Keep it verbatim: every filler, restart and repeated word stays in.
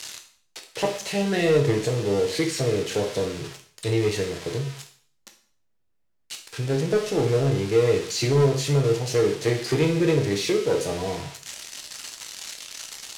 탑 텐에 들 정도 수익성이 좋았던 애니메이션이었거든. 근데 생각해보면 이게 지금으로 치면은 사실 되게 그림 그리는 되게 쉬울 거였잖아.